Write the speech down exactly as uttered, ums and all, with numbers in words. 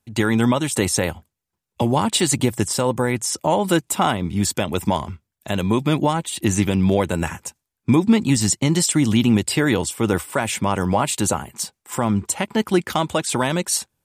during their Mother's Day sale. A watch is a gift that celebrates all the time you spent with Mom. And a Movement watch is even more than that. Movement uses industry-leading materials for their fresh modern watch designs, from technically complex ceramics